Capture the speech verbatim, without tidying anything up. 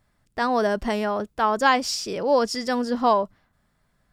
当我的朋友倒在血泊之中之后，